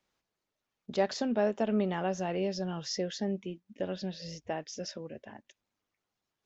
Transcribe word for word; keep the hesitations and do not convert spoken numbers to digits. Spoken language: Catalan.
Jackson va determinar les àrees en el seu sentit de les necessitats de seguretat.